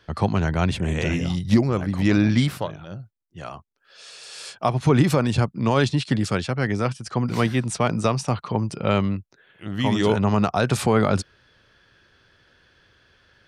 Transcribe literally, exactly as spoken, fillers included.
Da kommt man ja gar nicht mehr hinterher. Ey, Junge, da wie wir liefern, ne? Ja. Apropos liefern, ich habe neulich nicht geliefert. Ich habe ja gesagt, jetzt kommt immer jeden zweiten Samstag kommt, ähm, Video. kommt äh, nochmal eine alte Folge als